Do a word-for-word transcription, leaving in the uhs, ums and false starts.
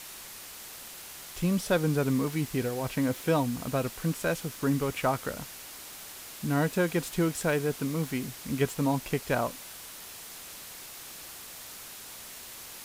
Team seven's at a movie theater watching a film about a princess with rainbow chakra. Naruto gets too excited at the movie and gets them all kicked out.